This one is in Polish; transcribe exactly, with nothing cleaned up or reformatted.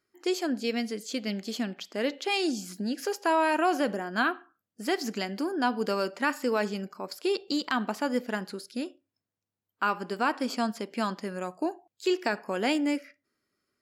W tysiąc dziewięćset siedemdziesiątym czwartym część z nich została rozebrana ze względu na budowę trasy łazienkowskiej i ambasady francuskiej, a w dwa tysiące piątym roku kilka kolejnych